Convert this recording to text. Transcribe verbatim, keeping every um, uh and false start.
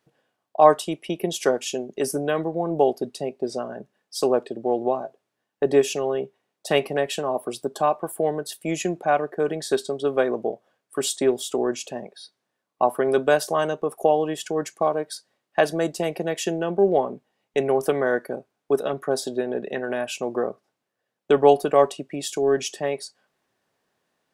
R T P construction is the number one bolted tank design selected worldwide. Additionally, Tank Connection offers the top performance fusion powder coating systems available for steel storage tanks. Offering the best lineup of quality storage products has made Tank Connection number one in North America with unprecedented international growth. Their bolted R T P storage tanks